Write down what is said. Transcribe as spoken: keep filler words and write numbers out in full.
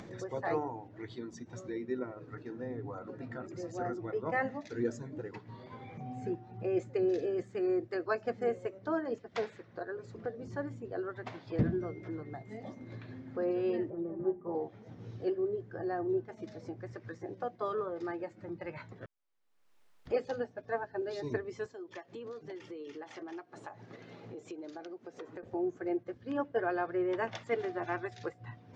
Las pues cuatro hay... regioncitas de ahí de la región de Guadalupe y Calvo se resguardó, pero ya se entregó. Sí, este, se entregó al jefe de sector, el jefe de sector a los supervisores y ya lo recogieron los, los maestros. Fue el, el único, el único, la única situación que se presentó, todo lo demás ya está entregado. Eso lo está trabajando ya sí. Servicios educativos desde la semana pasada. Eh, sin embargo, pues este fue un frente frío, pero a la brevedad se les dará respuesta.